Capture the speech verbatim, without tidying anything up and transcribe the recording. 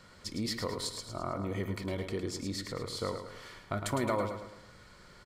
East Coast. Uh, New Haven, Connecticut is East Coast. So uh, twenty dollars